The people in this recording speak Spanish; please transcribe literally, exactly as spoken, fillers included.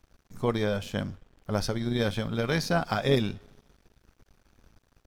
misericordia de Hashem, a la sabiduría de Hashem. Le reza a él.